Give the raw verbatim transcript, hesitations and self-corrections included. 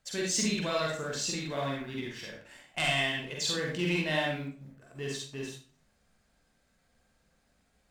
it's with City Dweller for City Dwelling leadership, and it's sort of giving them this this